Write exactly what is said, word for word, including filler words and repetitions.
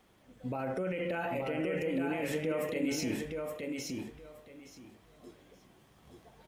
Bartoletta attended the University of Tennessee.